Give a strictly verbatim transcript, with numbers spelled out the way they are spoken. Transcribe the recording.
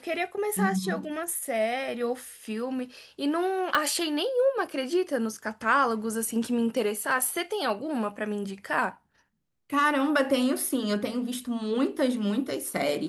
Queria começar a assistir Uhum. alguma série ou filme e não achei nenhuma, acredita, nos catálogos assim que me interessasse. Você tem alguma pra me indicar? Caramba, tenho sim. Eu tenho visto muitas, muitas séries.